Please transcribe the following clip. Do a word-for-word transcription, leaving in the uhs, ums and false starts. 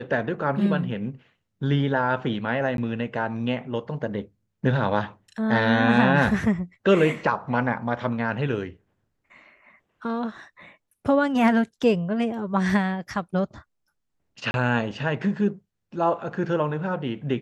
แต่ด้วยความอืมที่มันเห็นลีลาฝีไม้ลายมือในการแงะรถตั้งแต่เด็กนึกภาพปะอ่อ่าา ก็เลยจับมันอะมาทำงานให้เลย อ๋อเพราะว่าแงรถเก่งก็เลยเอามาขับรถใช่ใช่คือคือเราคือเธอลองนึกภาพดิเด็ก